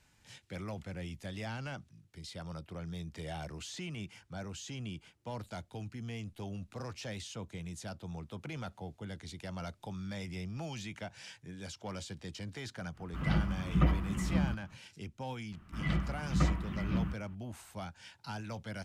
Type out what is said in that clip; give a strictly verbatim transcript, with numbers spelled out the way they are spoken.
Per l'opera italiana pensiamo naturalmente a Rossini, ma Rossini porta a compimento un processo che è iniziato molto prima con quella che si chiama la commedia in musica, la scuola settecentesca, napoletana e veneziana, e poi il, il transito dall'opera buffa all'opera